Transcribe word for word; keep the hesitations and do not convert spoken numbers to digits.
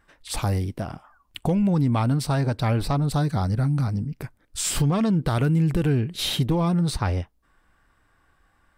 사회이다. 공무원이 많은 사회가 잘 사는 사회가 아니란 거 아닙니까? 수많은 다른 일들을 시도하는 사회.